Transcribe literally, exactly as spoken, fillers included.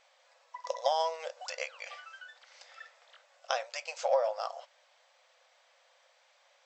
Long dig. I am digging for oil now.